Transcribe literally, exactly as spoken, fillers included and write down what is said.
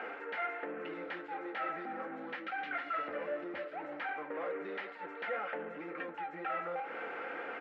Give it to me, baby, I'm waiting. You got all day to me, from my day to yeah, we gon' keep it on up.